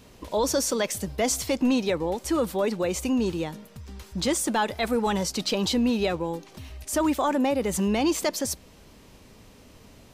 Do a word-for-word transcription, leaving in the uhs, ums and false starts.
Also selects the best fit media roll to avoid wasting media. Just about everyone has to change a media roll, so we've automated as many steps as